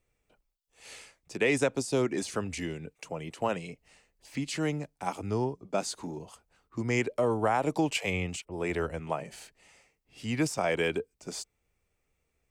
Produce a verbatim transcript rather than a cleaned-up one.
Today's episode is from June twenty twenty, featuring Arnaud Bascour, who made a radical change later in life. He decided to